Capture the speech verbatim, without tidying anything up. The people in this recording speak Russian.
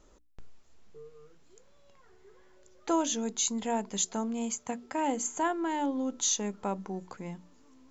тоже очень рада что у меня есть такая самая лучшая по букве